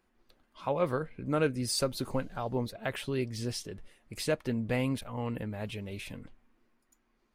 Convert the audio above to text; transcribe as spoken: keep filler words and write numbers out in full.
However, none of these subsequent albums actually existed, except in Bang's own imagination.